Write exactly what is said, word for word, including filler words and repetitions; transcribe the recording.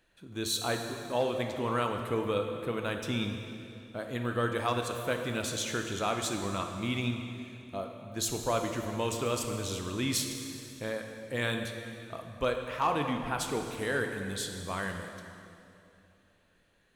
this, I, all the things going around with COVID nineteen, uh, in regard to how that's affecting us as churches. Obviously, we're not meeting. Uh, this will probably be true for most of us when this is released. Uh, and uh, but how to do pastoral care in this environment?